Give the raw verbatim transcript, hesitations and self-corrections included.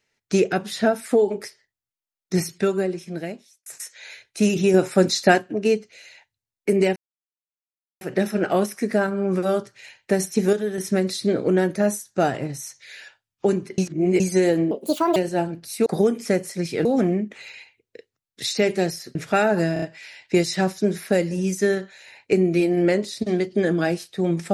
die Abschaffung des bürgerlichen Rechts, die hier vonstatten geht, in der davon ausgegangen wird, dass die Würde des Menschen unantastbar ist. Und diese die Form der Sanktion grundsätzlich im Ton stellt das in Frage. Wir schaffen Verliese, in denen Menschen mitten im Reichtum